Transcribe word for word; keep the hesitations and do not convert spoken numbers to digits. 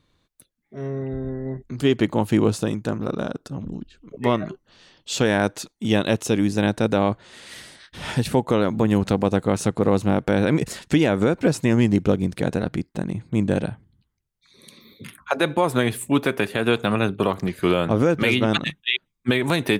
Mm. vé pé config-ból szerintem le lehet amúgy. Van igen. saját ilyen egyszerű üzenete, de ha egy fokkal bonyolultabbat akarsz, akkor az már persze. Figyelj, WordPress-nél mindig plugint kell telepíteni. Mindenre. Hát de bazd meg egy fulltet, egy headert nem lehet berakni külön. A WordPressben... Meg, így, még van itt egy